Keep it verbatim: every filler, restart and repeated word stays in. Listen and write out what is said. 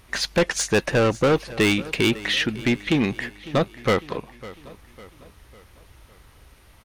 expects that her birthday cake should be pink, not purple.